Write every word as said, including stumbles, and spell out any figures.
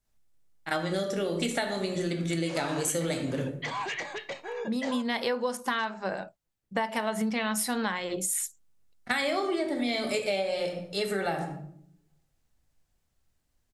Ah, um outro. O que estavam vindo de, de legal? Vamos ver se eu lembro. Menina, eu gostava daquelas internacionais. Ah, eu ouvia também é, é, Everlove.